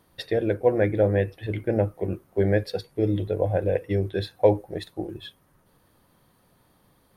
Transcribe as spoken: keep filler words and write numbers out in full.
jälle kolmekilomeetrisel kõnnakul, kui metsast põldude vahele jõudes haukumist kuulis.